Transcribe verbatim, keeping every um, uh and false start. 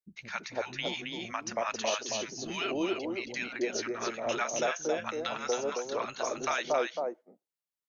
Die Kategorie mathematisches Symbol, die medienregionale Klasse, anderes aktuelles Zeichen.